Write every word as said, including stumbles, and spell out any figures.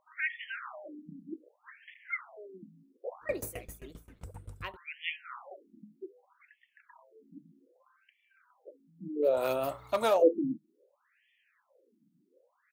Pretty sexy. I'm yeah, I'm gonna open.